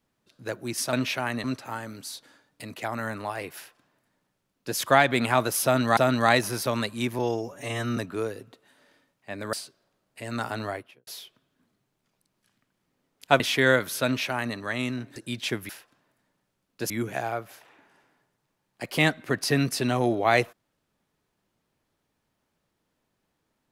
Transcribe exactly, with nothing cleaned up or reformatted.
that we sunshine sometimes encounter in life, describing how the sun, sun rises on the evil and the good, and the and the unrighteous. I have a share of sunshine and rain, each of you, you have. I can't pretend to know why